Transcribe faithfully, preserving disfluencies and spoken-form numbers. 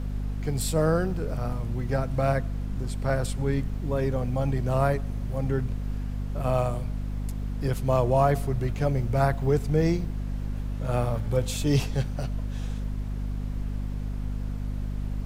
concerned. Uh, we got back this past week late on Monday night, wondered uh, if my wife would be coming back with me, uh, but she